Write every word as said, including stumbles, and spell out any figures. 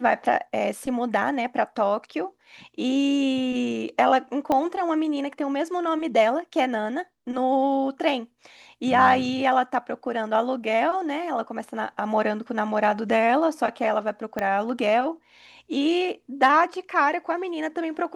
vai para é, se mudar, né, para Tóquio, e ela encontra uma menina que tem o mesmo nome dela, que é Nana, no trem. E aí ela tá procurando aluguel, né? Ela começa na- a morando com o namorado dela, só que aí ela vai procurar aluguel e dá de cara com a menina também procurando